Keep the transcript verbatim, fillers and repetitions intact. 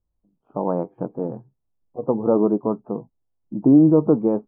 সবাই একসাথে কত ঘোরাঘুরি করতো। দিন যত গেছে